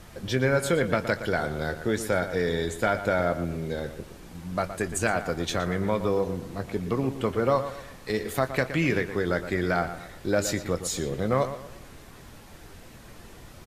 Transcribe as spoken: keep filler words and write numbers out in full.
Generazione Bataclan, questa è stata mh, battezzata, diciamo, in modo anche brutto, però eh, fa capire quella che è la, la situazione, no?